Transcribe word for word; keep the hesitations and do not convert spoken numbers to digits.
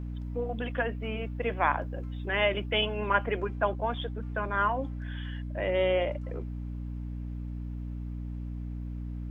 públicas e privadas, né? Ele tem uma atribuição constitucional, é,